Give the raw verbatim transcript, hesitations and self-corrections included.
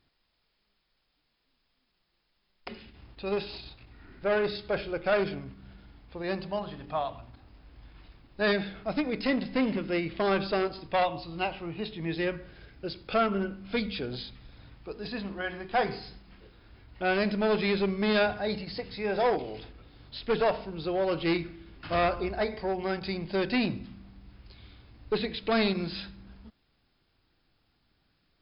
to this very special occasion for the entomology department. Now, I think we tend to think of the five science departments of the Natural History Museum as permanent features, but this isn't really the case. And entomology is a mere eighty-six years old, split off from zoology uh, in April nineteen thirteen. This explains